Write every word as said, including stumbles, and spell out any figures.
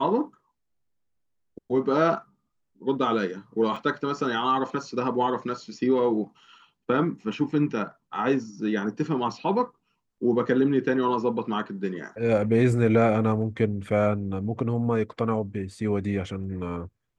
حاضر ويبقى رد عليا، ولو احتجت مثلا يعني انا اعرف ناس في دهب واعرف ناس في سيوه و... فاهم، فشوف انت عايز يعني اتفق مع اصحابك وبكلمني تاني وانا اظبط معاك الدنيا يعني. آه، بإذن الله أنا ممكن فعلا، ممكن هم يقتنعوا بسيوة دي عشان